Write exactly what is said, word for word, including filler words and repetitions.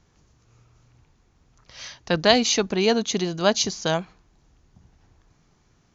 тогда еще приеду через два часа